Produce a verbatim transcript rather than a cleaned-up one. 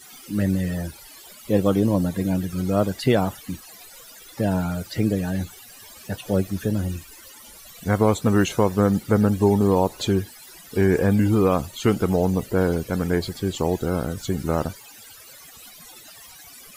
Men øh, jeg kan godt indrømme, at dengang det blev lørdag til aften, der tænker jeg, jeg tror ikke, vi finder hende. Jeg var også nervøs for, hvad, hvad man vågnede op til øh, af nyheder søndag morgen, da, da man lagde sig til at sove der sent lørdag.